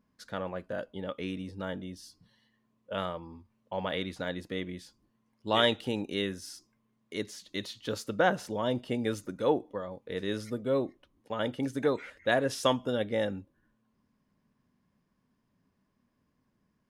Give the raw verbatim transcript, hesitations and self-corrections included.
It's kind of like that, you know, eighties, nineties, um, all my eighties, nineties babies. Lion King is, it's it's just the best. Lion King is the GOAT, bro. It is the GOAT. Lion King's the GOAT. That is something, again.